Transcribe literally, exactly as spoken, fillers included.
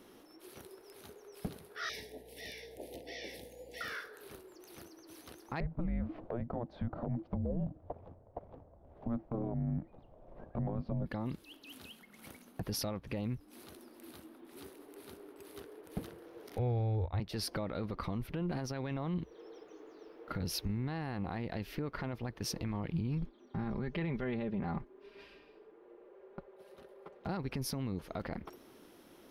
I believe I got too comfortable with um, the muzzle of the gun at the start of the game. Or I just got overconfident as I went on. Because, man, I, I feel kind of like this M R E. Uh, we're getting very heavy now. Oh, we can still move. Okay.